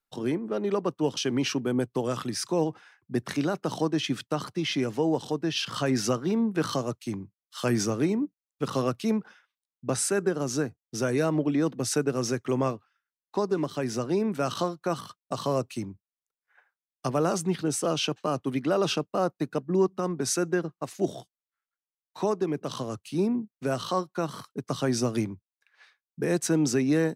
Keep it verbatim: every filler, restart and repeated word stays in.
ואני לא בטוח שמישהו באמת טורח לזכור, בתחילת החודש הבטחתי שיבואו החודש חייזרים וחרקים. חייזרים וחרקים בסדר הזה. זה היה אמור להיות בסדר הזה, כלומר, קודם החייזרים ואחר כך החרקים. אבל אז נכנסה השפעת, ובגלל השפעת תקבלו אותם בסדר הפוך. קודם את החרקים ואחר כך את החייזרים. בעצם זה יהיה